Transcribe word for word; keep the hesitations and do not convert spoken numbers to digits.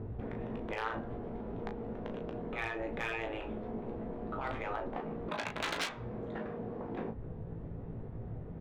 Yeah? Got, got any car feeling?